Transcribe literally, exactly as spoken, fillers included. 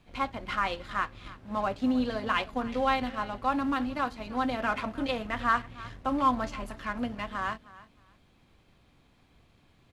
แพทย์แผนไทยค่ะมาไว้ที่นี่เลยหลายคนด้วยนะคะแล้วก็น้ำมันที่เราใช้นวดเนี่ยเราทำขึ้นเองนะคะต้องลองมาใช้สักครั้งหนึ่งนะคะ